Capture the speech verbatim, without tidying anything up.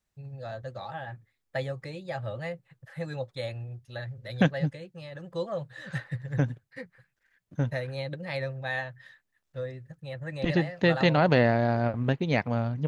Rồi tôi gõ là Tây Du Ký giao hưởng ấy, thấy nguyên một tràng là đại nhạc Tây Du Ký, nghe đúng cuốn luôn. Thề nghe đúng hay luôn ba, tôi thích nghe, thích nghe thế, cái thế, đấy thế, lâu thế lâu. nói về à, mấy cái nhạc mà nhưng